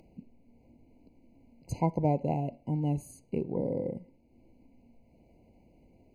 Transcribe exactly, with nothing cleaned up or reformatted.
talk about that unless it were